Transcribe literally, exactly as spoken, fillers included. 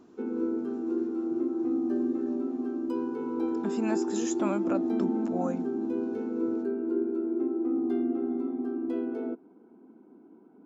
Афина, скажи, что мой брат тупой.